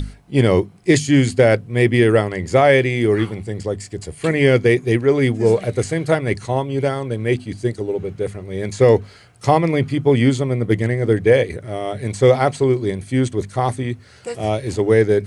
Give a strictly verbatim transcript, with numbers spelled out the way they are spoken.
you know, issues that may be around anxiety or even things like schizophrenia, they, they really will, at the same time they calm you down, they make you think a little bit differently. And so commonly people use them in the beginning of their day. Uh, and so absolutely, infused with coffee uh, is a way that